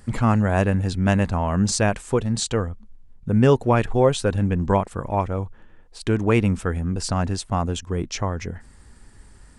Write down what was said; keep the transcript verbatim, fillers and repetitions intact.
Conrad and his men-at-arms sat foot in stirrup. The milk-white horse that had been brought for Otto stood waiting for him beside his father's great charger.